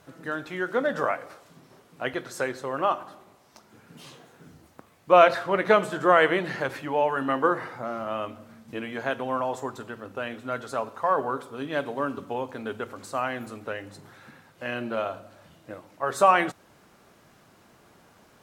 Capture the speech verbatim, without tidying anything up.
I guarantee you're going to drive. I get to say so or not. But when it comes to driving, if you all remember, um, you know, you had to learn all sorts of different things, not just how the car works, but then you had to learn the book and the different signs and things. And, uh, you know, our signs